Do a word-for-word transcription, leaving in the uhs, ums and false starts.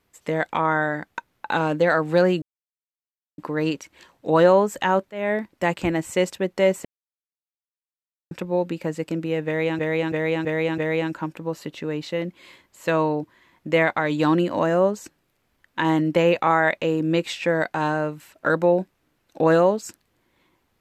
There are uh, there are really great oils out there that can assist with this. Comfortable because it can be a very, very, very, very, very uncomfortable situation. So there are yoni oils, and they are a mixture of herbal oils